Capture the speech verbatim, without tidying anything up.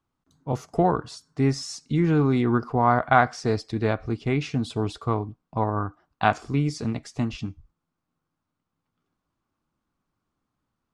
Of course, these usually require access to the application source code, or at least an extension.